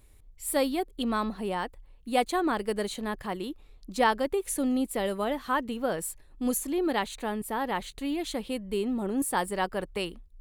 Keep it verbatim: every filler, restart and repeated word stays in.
सय्यद इमाम हयात याच्या मार्गदर्शनाखाली जागतिक सुन्नी चळवळ हा दिवस मुस्लिम राष्ट्रांचा राष्ट्रीय शहीद दिन म्हणून साजरा करते.